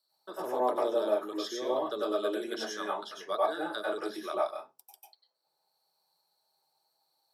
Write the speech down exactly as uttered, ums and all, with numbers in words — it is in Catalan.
Forma part de la col·lecció de la Galeria Nacional Eslovaca a Bratislava.